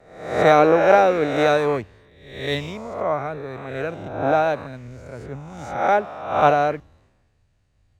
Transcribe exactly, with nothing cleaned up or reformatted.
ha logrado el día de hoy. Venimos trabajando de manera articulada con la administración municipal para dar